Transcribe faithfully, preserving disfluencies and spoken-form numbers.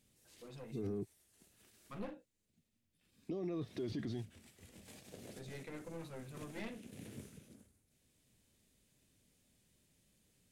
Pues ahí sí. Uh-huh. ¿Manda? No, nada, te decía que sí. Pues sí, hay que ver cómo nos organizamos bien.